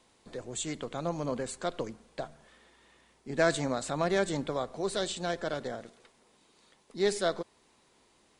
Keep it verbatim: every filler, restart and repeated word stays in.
てほしいと頼むのですかと言った。ユダヤ人はサマリア人とは交際しないからである。イエスは